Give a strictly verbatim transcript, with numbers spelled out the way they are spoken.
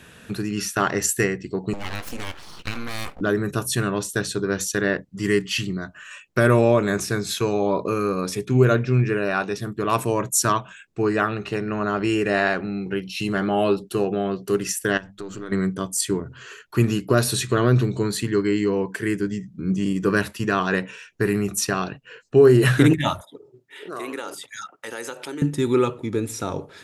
punto di vista estetico, quindi alla fine l'alimentazione lo stesso deve essere di regime, però nel senso eh, se tu vuoi raggiungere ad esempio la forza, puoi anche non avere un regime molto molto ristretto sull'alimentazione. Quindi questo è sicuramente un consiglio che io credo di, di doverti dare per iniziare. Poi Ti ringrazio, ti no, ringrazio, era esattamente quello a cui pensavo.